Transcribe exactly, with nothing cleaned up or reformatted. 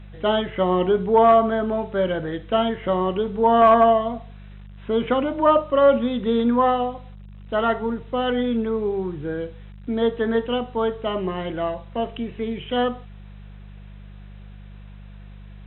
C'est un champ de bois, mais mon père avait un champ de bois. Ce champ de bois produit des noix, ça la goule farineuse. Mais te mettras pas ta main là, parce qu'il s'échappe